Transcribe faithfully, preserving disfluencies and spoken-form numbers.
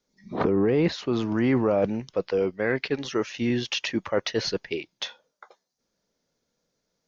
The race was rerun but the Americans refused to participate.